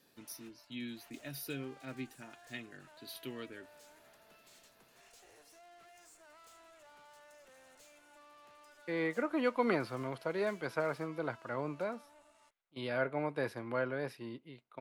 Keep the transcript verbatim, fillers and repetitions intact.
use the Esso Avitat hangar to store their Eh, creo que yo comienzo. Me gustaría empezar haciéndote las preguntas y a ver cómo te desenvuelves y, y cómo